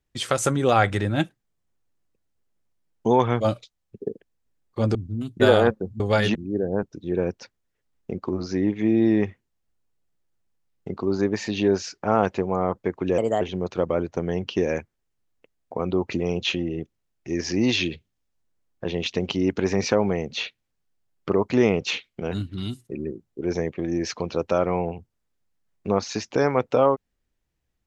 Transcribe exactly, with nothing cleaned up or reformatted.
A gente faça milagre, né? Porra, Qua- Quando dá, direto, quando vai. direto, direto. Inclusive, inclusive esses dias, ah, tem uma peculiaridade no meu trabalho também que é quando o cliente exige, a gente tem que ir presencialmente pro cliente, né? Uhum. Ele, por exemplo, eles contrataram nosso sistema e tal,